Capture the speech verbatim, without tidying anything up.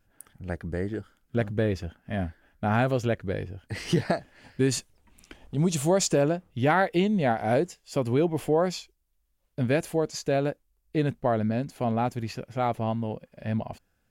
Lekker bezig. Lekker bezig, ja. Nou, hij was lekker bezig. Ja. Dus je moet je voorstellen, jaar in, jaar uit, zat Wilberforce een wet voor te stellen in het parlement van laten we die slavenhandel helemaal af.